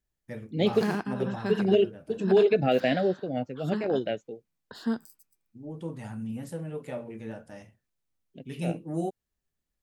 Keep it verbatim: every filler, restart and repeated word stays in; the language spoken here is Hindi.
फिर नहीं, कुछ भाग मतलब कुछ भागने बोल लग जाता कुछ है। बोल के भागता है ना वो, उसको वहां से वहां क्या हाँ बोलता है उसको? हाँ। वो तो ध्यान नहीं है सर मेरे को क्या बोल के जाता है। अच्छा। लेकिन वो